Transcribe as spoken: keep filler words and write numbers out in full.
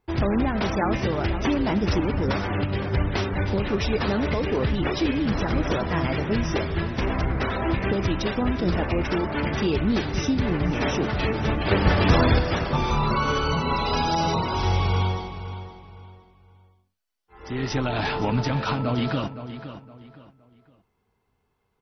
同样的绞索，艰难的抉择，魔术师能否躲避致命绞索带来的危险？科技之光正在播出，解密新灵魔术。接下来我们将看到一个